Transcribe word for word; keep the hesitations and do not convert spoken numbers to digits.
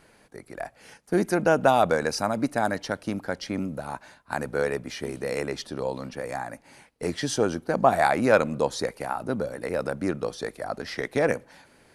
Twitter'da daha böyle sana bir tane çakayım kaçayım da hani böyle bir şeyde eleştiri olunca yani. Ekşi Sözlük'te bayağı yarım dosya kağıdı böyle ya da bir dosya kağıdı şekerim.